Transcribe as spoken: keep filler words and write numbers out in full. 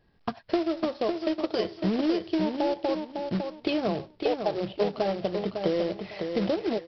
あ、そうそうそうそう、そういうことです。入力の方法っていうのを多分紹介されてて、でどれ